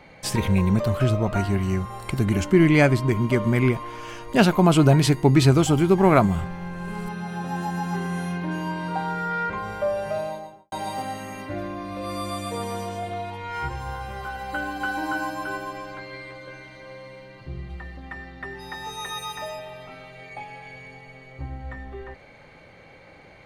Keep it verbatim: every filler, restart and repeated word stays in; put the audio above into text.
Στριχνίνη με τον Χρήστο Παπαγεωργίου και τον κύριο Σπύρο Ηλιάδη στην τεχνική επιμέλεια μιας ακόμα ζωντανής εκπομπής εδώ στο τρίτο πρόγραμμα.